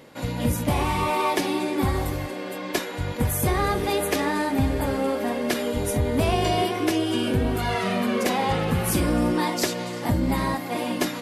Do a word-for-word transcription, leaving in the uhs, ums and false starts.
It's bad enough, but something's coming over me to make me wonder. Too much of nothing,